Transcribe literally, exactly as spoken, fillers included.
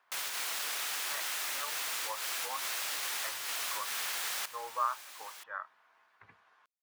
McNeil was born in Enscombe, Nova Scotia.